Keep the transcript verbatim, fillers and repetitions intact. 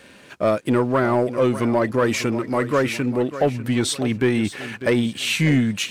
Uh, in a row over migration. Migration will obviously be a huge,